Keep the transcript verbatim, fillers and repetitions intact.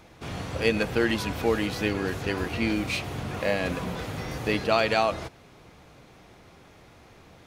In the thirties and forties, they were they were huge, and they died out